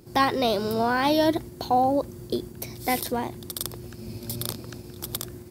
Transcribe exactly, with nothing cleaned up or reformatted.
that name, Wild Paul eight. That's why.